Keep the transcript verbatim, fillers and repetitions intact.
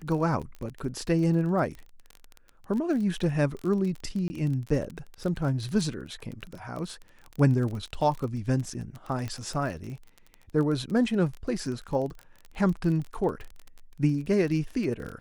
go out, but could stay in and write. Her mother used to have early tea in bed. Sometimes visitors came to the house, when there was talk of events in high society. There was mention of places called Hampton Court, the Gaiety Theatre,